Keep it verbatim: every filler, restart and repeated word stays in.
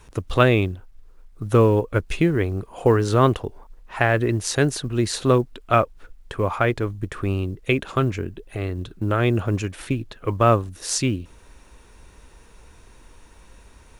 The plane, though appearing horizontal, had insensibly sloped up to a height of between eight hundred and nine hundred feet above the sea.